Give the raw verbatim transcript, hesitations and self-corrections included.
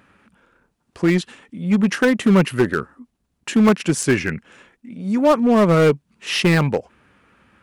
Please, you betray too much vigor, too much decision. You want more of a shamble.